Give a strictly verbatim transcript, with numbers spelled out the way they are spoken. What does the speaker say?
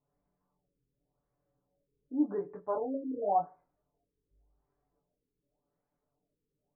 Игорь топоровый мраз.